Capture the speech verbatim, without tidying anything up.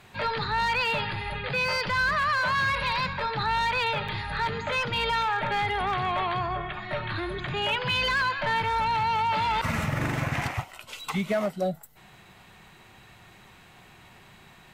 तुम्हारे दिलदार है तुम्हारे, हमसे मिला करो, हमसे मिला करो। जी क्या मसला है?